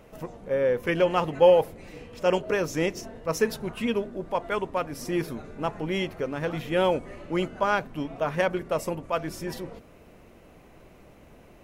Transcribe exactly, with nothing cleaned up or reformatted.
é, Frei Leonardo Boff, estarão presentes para ser discutido o papel do Padre Cícero na política, na religião, o impacto da reabilitação do Padre Cícero